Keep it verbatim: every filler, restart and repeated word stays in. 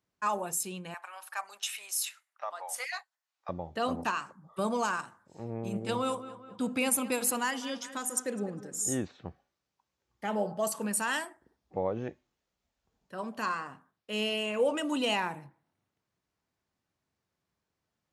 assim, né? Para não ficar muito difícil. Tá Pode bom. ser? Tá bom. Então tá, tá. vamos lá. Hum... Então eu, tu pensa no personagem e eu te faço as perguntas. Isso. Tá bom, posso começar? Pode. Então tá. É, homem ou mulher?